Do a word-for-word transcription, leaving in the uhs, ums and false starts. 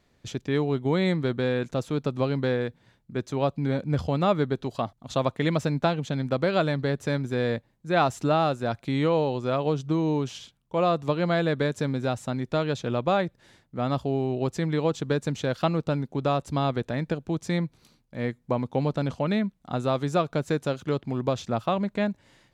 שתהיו רגועים ותעשו את הדברים בצורה נכונה ובטוחה. עכשיו, הכלים הסניטריים שאני מדבר עליהם בעצם זה, זה האסלה, זה הכיור, זה הראש דוש, כל הדברים האלה בעצם זה הסניטריה של הבית, ואנחנו רוצים לראות שבעצם שהכנו את הנקודה עצמה ואת האינטרפוצים אה, במקומות הנכונים, אז האביזר קצה צריך להיות מולבש לאחר מכן,